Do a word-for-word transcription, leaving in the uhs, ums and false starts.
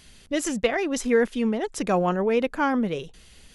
Missus Berry was here a few minutes ago on her way to Carmody.